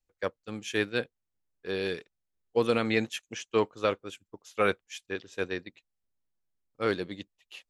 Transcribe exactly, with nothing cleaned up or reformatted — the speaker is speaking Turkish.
Yaptığım bir şeyde e, o dönem yeni çıkmıştı, o kız arkadaşım çok ısrar etmişti. Lisedeydik. Öyle bir gittik.